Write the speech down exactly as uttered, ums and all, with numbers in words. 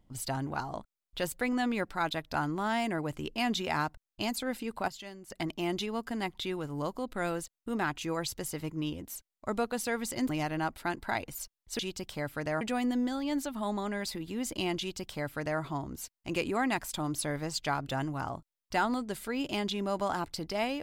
done well. Just bring them your project online or with the Angie app, answer a few questions, and Angie will connect you with local pros who match your specific needs. Or book a service instantly at an upfront price. So Angie to care for their join the millions of homeowners who use Angie to care for their homes and get your next home service job done well. Download the free Angie mobile app today